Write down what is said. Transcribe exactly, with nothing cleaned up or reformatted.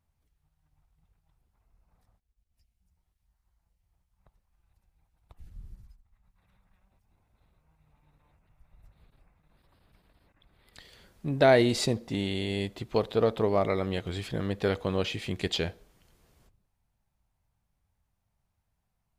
Dai, senti, ti porterò a trovare la mia così finalmente la conosci finché c'è.